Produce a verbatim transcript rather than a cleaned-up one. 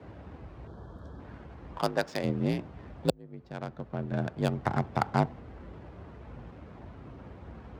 Konteksnya ini lebih bicara kepada yang taat-taat